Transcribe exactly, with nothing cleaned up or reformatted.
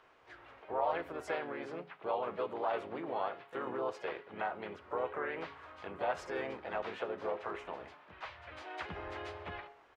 We're all here for the same reason. We all want to build the lives we want through real estate, and that means brokering, investing, and helping each other grow personally.